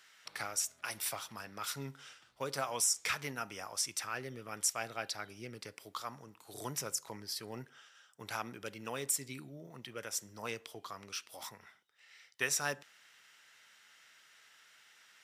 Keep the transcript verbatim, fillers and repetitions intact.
Podcast einfach mal machen. Heute aus Cadenabbia aus Italien. Wir waren zwei, drei Tage hier mit der Programm- und Grundsatzkommission und haben über die neue C D U und über das neue Programm gesprochen. Deshalb